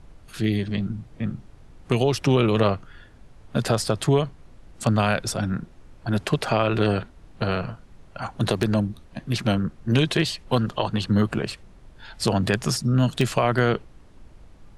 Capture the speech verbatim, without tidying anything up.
wie, wie ein, wie ein Bürostuhl oder eine Tastatur. Von daher ist ein, eine totale äh, ja, Unterbindung nicht mehr nötig und auch nicht möglich. So, und jetzt ist nur noch die Frage,